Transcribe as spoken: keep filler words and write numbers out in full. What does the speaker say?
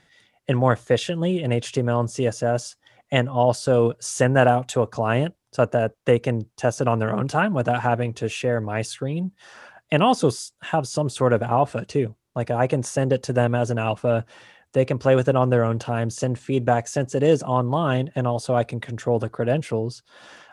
and more efficiently in H T M L and C S S, and also send that out to a client so that they can test it on their own time without having to share my screen, and also have some sort of alpha too. Like I can send it to them as an alpha. They can play with it on their own time, send feedback since it is online, and also I can control the credentials.